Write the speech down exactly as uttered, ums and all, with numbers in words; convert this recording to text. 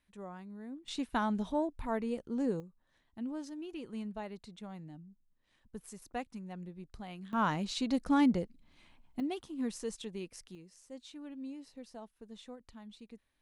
drawing room, she found the whole party at loo, and was immediately invited to join them. But suspecting them to be playing high, she declined it, and making her sister the excuse, said she would amuse herself for the short time she could